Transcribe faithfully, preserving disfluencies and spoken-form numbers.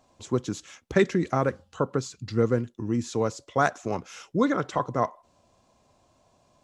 which is Patriotic Purpose Driven Resource Platform. We're going to talk about